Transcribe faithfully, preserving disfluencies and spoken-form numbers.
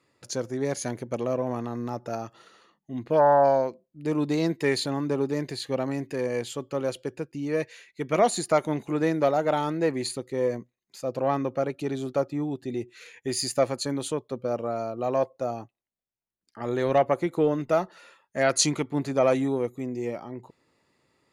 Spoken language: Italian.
Per certi versi anche per la Roma è un'annata un po' deludente, se non deludente sicuramente sotto le aspettative, che però si sta concludendo alla grande, visto che sta trovando parecchi risultati utili e si sta facendo sotto per la lotta all'Europa che conta. È a cinque punti dalla Juve, quindi è ancora